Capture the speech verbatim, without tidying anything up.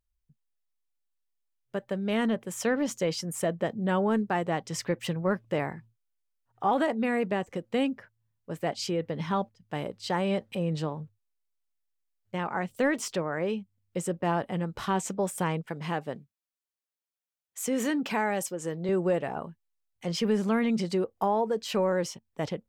But the man at the service station said that no one by that description worked there. All that Mary Beth could think was that she had been helped by a giant angel. Now, our third story is about an impossible sign from heaven. Susan Karras was a new widow, and she was learning to do all the chores that had